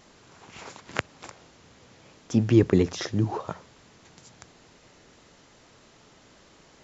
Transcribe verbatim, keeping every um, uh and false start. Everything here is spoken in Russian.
тебе блядь шлюха